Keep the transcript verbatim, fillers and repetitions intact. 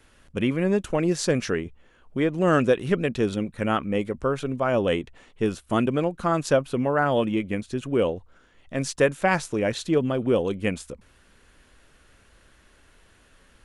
But even in the twentieth century, we had learned that hypnotism cannot make a person violate his fundamental concepts of morality against his will, and steadfastly I steeled my will against them.